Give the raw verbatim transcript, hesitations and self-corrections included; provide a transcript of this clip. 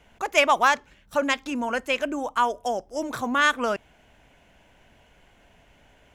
ก็เจ๊บอกว่าเขานัดกี่โมงแล้วเจ๊ก็ดูเอาโอบอุ้มเขามากเลย